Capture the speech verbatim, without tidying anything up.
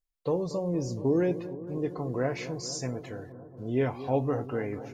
Towson is buried in the Congressional Cemetery, near Hoover Grave.